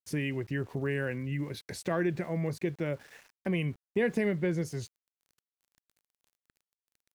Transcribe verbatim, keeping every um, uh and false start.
see with your career, and you started to almost get the, I mean, the entertainment business is